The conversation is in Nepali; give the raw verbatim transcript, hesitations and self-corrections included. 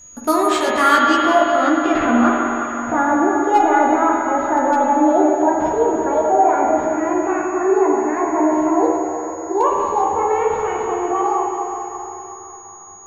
सातौं शताब्दीको अन्त्यसम्म चालुक्य राजा हर्षवर्धनले पछि भएको राजस्थानका अन्य भागहरूसहित यस क्षेत्रमा शासन गरे।